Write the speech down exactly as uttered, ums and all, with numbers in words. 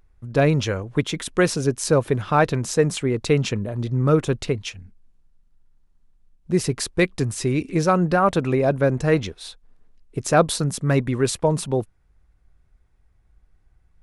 of danger, which expresses itself in heightened sensory attention and in motor tension. This expectancy is undoubtedly advantageous. Its absence may be responsible